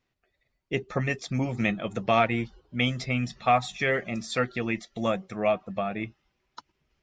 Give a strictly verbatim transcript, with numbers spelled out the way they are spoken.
It permits movement of the body, maintains posture and circulates blood throughout the body.